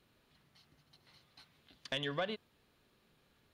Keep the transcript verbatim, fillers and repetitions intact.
and you're ready